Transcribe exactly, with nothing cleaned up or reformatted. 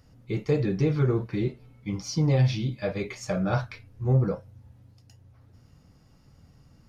était de développer une synergie avec sa marque Montblanc.